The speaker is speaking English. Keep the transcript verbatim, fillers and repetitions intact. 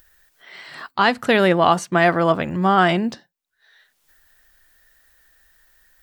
I've clearly lost my ever-loving mind.